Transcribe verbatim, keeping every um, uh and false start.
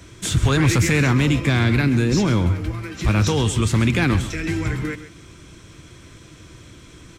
Podemos hacer América grande de nuevo, para todos los americanos.